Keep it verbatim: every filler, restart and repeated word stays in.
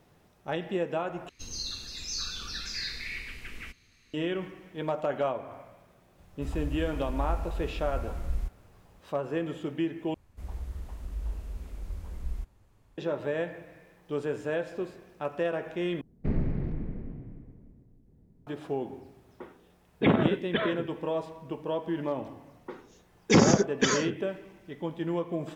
Ai piedade, Pinheiro e Matagal, incendiando a mata fechada, fazendo subir com Javé dos exércitos a terra queima de fogo. Ninguém tem pena do, pró do próprio irmão. Olha à direita e continua com